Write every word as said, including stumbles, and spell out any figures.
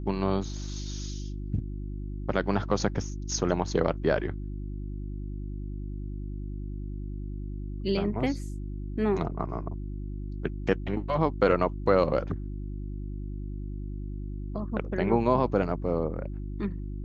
algunos, para algunas cosas que solemos llevar diario. Vamos. ¿Lentes? No. No, no, no, no. Que tengo ojo, pero no puedo ver. Ojo, Pero pero tengo no un puedo. ojo, pero no puedo ver. Mm.